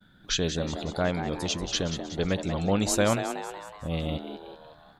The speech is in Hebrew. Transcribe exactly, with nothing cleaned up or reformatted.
כשיש מחלקה עם יועצי שיווק שהם באמת עם המון ניסיון,